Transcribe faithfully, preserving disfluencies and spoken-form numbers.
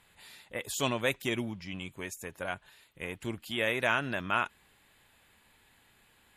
Eh, sono vecchie ruggini queste tra eh, Turchia e Iran, ma